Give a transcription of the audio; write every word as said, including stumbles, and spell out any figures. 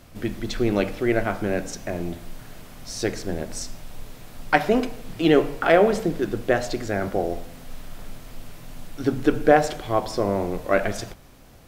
be between like three and a half minutes and six minutes. I think, you know, I always think that the best example, the, the best pop song, or I suppose,